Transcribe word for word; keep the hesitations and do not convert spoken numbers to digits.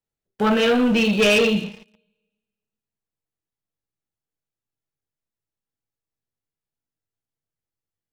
Poner un D J.